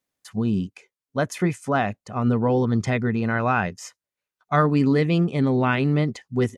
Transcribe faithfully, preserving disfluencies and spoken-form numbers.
This week, let's reflect on the role of integrity in our lives. Are we living in alignment with